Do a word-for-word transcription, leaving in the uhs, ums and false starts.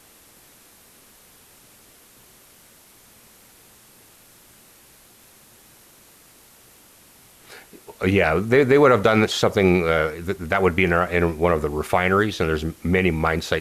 Yeah, they, they would have done something uh, that would be in, our, in one of the refineries, and there's many mine sites